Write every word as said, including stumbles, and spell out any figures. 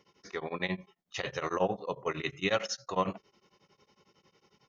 que unen Châtellerault o Poitiers con